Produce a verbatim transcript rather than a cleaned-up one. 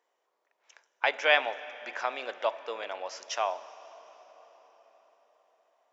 I dreamt of becoming a doctor when I was a child.